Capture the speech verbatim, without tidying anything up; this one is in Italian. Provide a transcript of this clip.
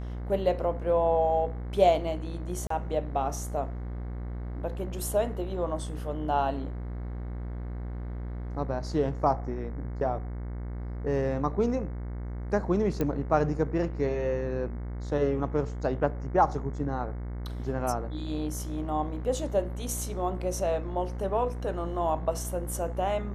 quelle proprio piene di, di sabbia e basta, perché giustamente vivono sui fondali. Vabbè, sì, infatti, è chiaro. Eh, ma quindi, te quindi mi, sembra, mi pare di capire che sei una persona, cioè ti piace cucinare in generale? Sì, sì, no, mi piace tantissimo, anche se molte volte non ho abbastanza tempo